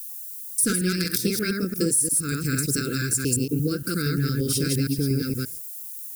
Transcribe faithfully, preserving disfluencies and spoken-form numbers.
So I know I can't wrap up this podcast without asking, what crime novel should I be queuing up